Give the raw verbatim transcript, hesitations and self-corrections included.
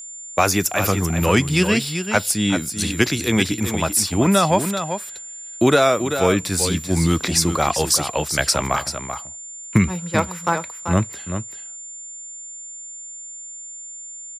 War sie jetzt einfach, sie jetzt nur, einfach neugierig? nur neugierig? Hat sie, Hat sie sich wirklich irgendwelche Informationen, Informationen erhofft? Oder, Oder wollte sie wollte womöglich sie sogar auf sich aufmerksam machen? machen? Hm. Habe ich mich auch hm. gefragt. gefragt. Ne? Ne?